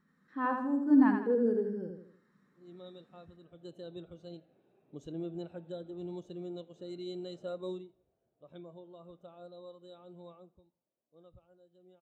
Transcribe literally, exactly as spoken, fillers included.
हा हु गोनां दोहो दोहो الإمام الحافظ الحجة أبي الحسين مسلم بن الحجاج بن مسلم القشيري النيسابوري رحمه الله تعالى ورضي عنه وعنكم ونفعنا جميعا.